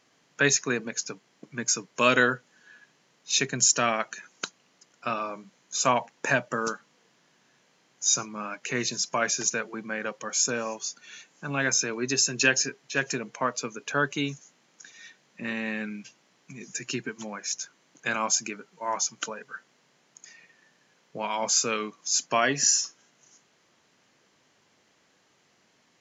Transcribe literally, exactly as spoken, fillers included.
basically a mix of mix of butter, chicken stock, um, salt, pepper, some uh, Cajun spices that we made up ourselves, and like I said, we just injected injected in parts of the turkey and to keep it moist and also give it awesome flavor. We'll also spice